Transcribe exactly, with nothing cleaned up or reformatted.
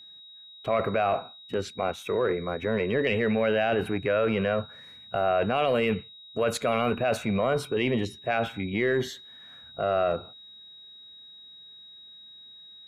talk about just my story, my journey. And you're going to hear more of that as we go, you know, uh, not only what's gone on the past few months, but even just the past few years. Uh,